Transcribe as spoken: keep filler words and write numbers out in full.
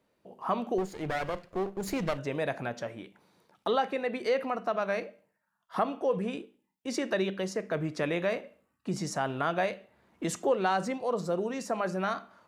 हमको उस इबादत को उसी दर्जे में रखना चाहिए। अल्लाह के नबी एक मरतबा गए, हमको भी इसी तरीके से कभी चले गए, किसी साल ना गए। इसको लाजिम और ज़रूरी समझना